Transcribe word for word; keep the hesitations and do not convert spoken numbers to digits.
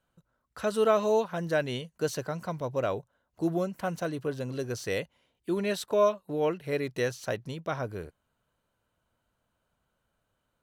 खाजुराह' हान्जानि गोसोखां खाम्फाफोराव गुबुन थानसालिफोरजों लोगोसे इउनेस्क' वर्ल्ड हेरिटेज साइटनि बाहागो।